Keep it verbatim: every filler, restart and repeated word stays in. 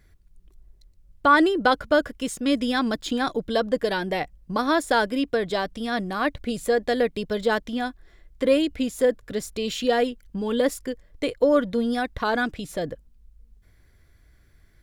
पानी बक्ख बक्ख किस्में दियां मच्छियां उपलब्ध करांदा ऐ, महासागरी प्रजातियां नाठ फीसद तलहटी प्रजातियां, त्रेई फीसद क्रस्टेशियाई, मोलस्क ते होर दूइयां ठारां फीसद।